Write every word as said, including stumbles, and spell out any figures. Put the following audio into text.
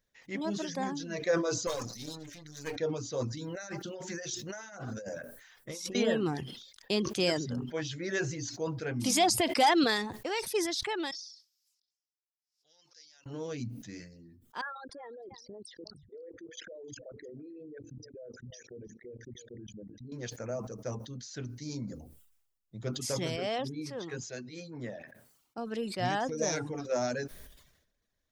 E Não é pus os miúdos na verdade. cama sozinho, filhos na cama sozinho, nada, e tu não fizeste nada. Sim, amor. Entendes? Porque assim, Entendo. depois viras isso contra mim. Fizeste a cama? Eu é que fiz as camas. Ontem à noite. Ah, ontem à noite. Sim, desculpa. Eu é que fui buscar-los para a caminha, fui tirar, fui dispor as, fui dispor as mantinhas, tal, tal, tal, tudo certinho. Enquanto tu estavas a dormir, Certo. descansadinha. E eu te fui dar a Obrigada. acordar.